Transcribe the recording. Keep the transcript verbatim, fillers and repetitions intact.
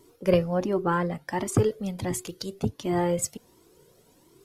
Gregorio va a la cárcel mientras que Kitty queda desfigurada.